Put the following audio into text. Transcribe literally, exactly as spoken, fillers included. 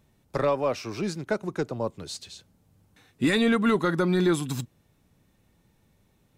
про вашу жизнь. Как вы к этому относитесь? Я не люблю, когда мне лезут в...